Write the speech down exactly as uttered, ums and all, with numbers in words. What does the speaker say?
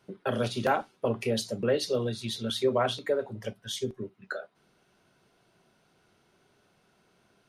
Es regirà pel que estableix la legislació bàsica de contractació pública.